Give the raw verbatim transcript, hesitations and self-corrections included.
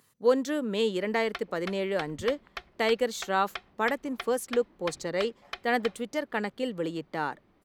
ஒன்று மே இரண்டாயிரத்து பதினேழு அன்று, டைகர் ஷ்ராஃப் படத்தின் ஃபர்ஸ்ட் லுக் போஸ்டரை தனது ட்விட்டர் கணக்கில் வெளியிட்டார்.